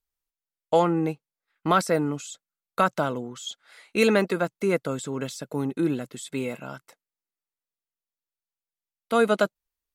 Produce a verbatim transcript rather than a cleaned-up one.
Onni, masennus, kataluus ilmentyvät tietoisuudessa kuin yllätysvieraat. Toivota